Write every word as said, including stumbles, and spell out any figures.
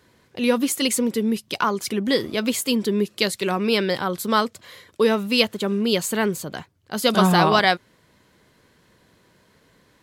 Eller jag visste liksom inte hur mycket allt skulle bli. Jag visste inte hur mycket jag skulle ha med mig allt som allt. Och jag vet att jag mesrensade. Alltså jag bara såhär, whatever.